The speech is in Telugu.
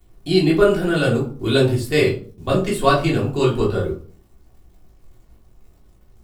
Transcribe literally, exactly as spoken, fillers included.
ఈ నిబంధనలను ఉల్లంఘిస్తే బంతి స్వాధీనం కోల్పోతారు.